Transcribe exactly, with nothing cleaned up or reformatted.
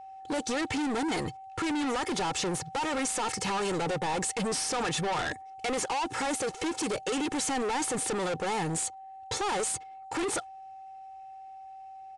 like European linen, premium luggage options, buttery soft Italian leather bags, and so much more. And is all priced at fifty to eighty percent less than similar brands. Plus, Quince